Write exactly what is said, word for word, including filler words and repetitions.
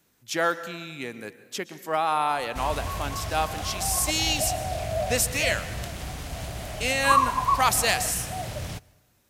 jerky and the chicken fry and all that fun stuff. And she sees this deer in process.